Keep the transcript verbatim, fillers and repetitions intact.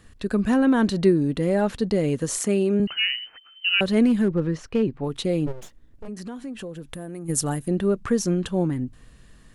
to compel a man to do day after day the same without any hope of escape or change means nothing short of turning his life into a prison torment.